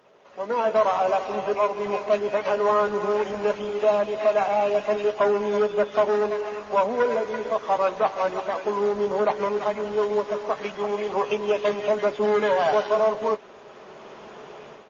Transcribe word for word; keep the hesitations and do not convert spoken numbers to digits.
وما ذرأ لكم في الأرض مختلفا ألوانه إن في ذلك لآية لقوم يذكرون وهو الذي سخر البحر لتأكلوا منه لحما طريا وتستخرجوا منه حلية تلبسونها وترى الفلك